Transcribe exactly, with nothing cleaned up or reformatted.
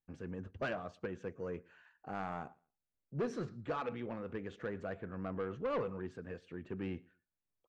they made the playoffs, basically. Uh, this has got to be one of the biggest trades I can remember as well in recent history, to be